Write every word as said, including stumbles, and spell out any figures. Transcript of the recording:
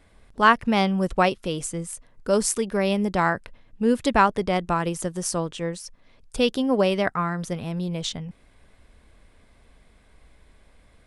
Black men with white faces, ghostly gray in the dark, moved about the dead bodies of the soldiers, taking away their arms and ammunition.